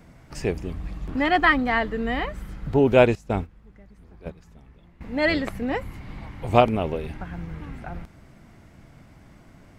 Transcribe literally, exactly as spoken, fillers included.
Sevdim. Nereden geldiniz? Bulgaristan. Bulgaristan. Bulgaristan'da. Nerelisiniz? Varnalıyım.